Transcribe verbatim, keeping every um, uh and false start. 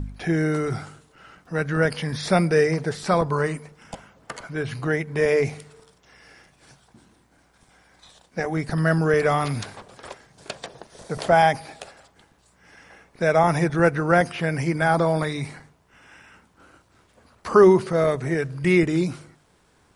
to Resurrection Sunday to celebrate this great day that we commemorate on the fact that on his resurrection he not only proof of his deity,